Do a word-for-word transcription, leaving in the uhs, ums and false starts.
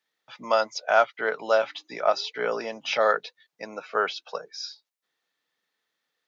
months after it left the Australian chart in the first place.